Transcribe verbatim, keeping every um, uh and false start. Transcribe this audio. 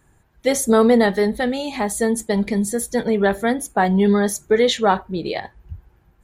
This moment of infamy has since been consistently referenced by numerous British rock media.